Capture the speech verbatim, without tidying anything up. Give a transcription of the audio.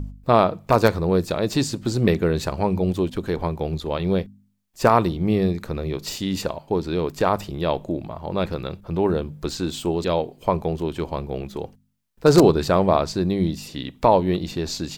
那大家可能会讲，哎，其实不是每个人想换工作就可以换工作啊，因为家里面可能有妻小或者有家庭要顾嘛，那可能很多人不是说要换工作就换工作。但是我的想法是，你与其抱怨一些事情，